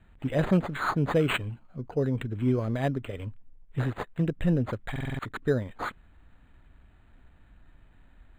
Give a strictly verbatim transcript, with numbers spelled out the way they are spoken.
The essence of sensation, according to the view I'm advocating, is its independence of past experience.